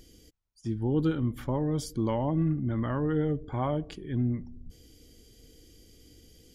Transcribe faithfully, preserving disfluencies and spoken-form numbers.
Sie wurde im Forest Lawn Memorial Park in